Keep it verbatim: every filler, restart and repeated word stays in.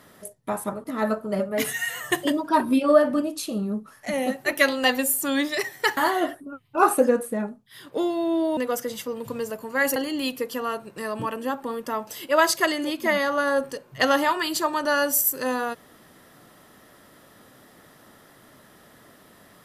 passar muita raiva com neve, mas quem nunca viu é bonitinho. É, aquela neve suja. Ah, nossa, Deus do céu. O negócio que a gente falou no começo da conversa, a Lilica, que ela, ela mora no Japão e tal. Eu acho que a Lilica, ela, ela realmente é uma das... Uh,